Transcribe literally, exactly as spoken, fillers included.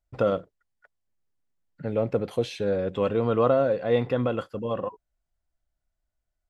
انت اللي هو انت بتخش آه، توريهم الورقه ايا كان بقى الاختبار.